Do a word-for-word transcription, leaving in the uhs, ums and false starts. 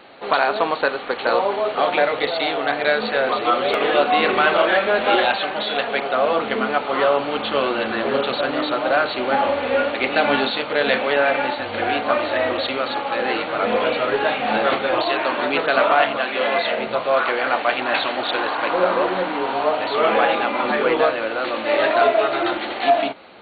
Para Somos el Espectador. No, claro que sí, unas gracias. Un saludo a ti, hermano, y a Somos el Espectador, que me han apoyado mucho desde muchos años atrás. Y bueno, aquí estamos. Yo siempre les voy a dar mis entrevistas, mis exclusivas a ustedes. Y para comenzar ahorita, por cierto, me invita a la página. Yo los invito a todos a que vean la página de Somos el Espectador. Es una página muy buena, de verdad, donde están